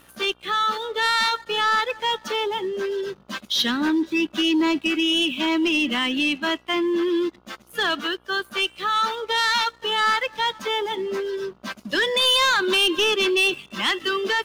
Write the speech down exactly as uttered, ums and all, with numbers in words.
सिखाऊंगा प्यार का चलन, शांति की नगरी है मेरा ये वतन, सबको सिखाऊंगा प्यार का चलन, दुनिया में गिरने न दूंगा